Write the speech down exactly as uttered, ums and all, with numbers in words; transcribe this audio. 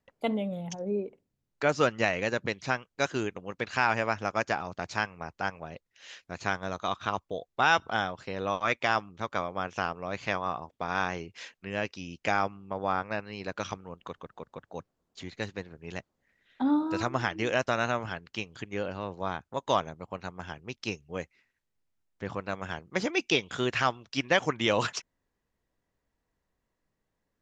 กันยังไงคะพี่ก็ส่วนใหญ่ก็จะเป็นช่างก็คือสมมติเป็นข้าวใช่ป่ะเราก็จะเอาตาช่างมาตั้งไว้ตาช่างแล้วเราก็เอาข้าวโปะปั๊บอ่าโอเคร้อยกรัมเท่ากับประมาณสามร้อยแคลเอาออกไปเนื้อกี่กรัมมาวางนั่นนี่แล้วก็คำนวณกดกดกดกดกดชีวิตก็จะเป็นแบบนี้แหละอ๋แต่ทำอาหารอเยอะแล้วตอนนั้นทำอาหารเก่งขึ้นเยอะเพราะว่าเมื่อก่อนอ่ะเป็นคนทำอาหารไม่เก่งเว้ยเป็นคนทำอาหารไม่ใช่ไม่เก่งคือทำกินได้คนเดียว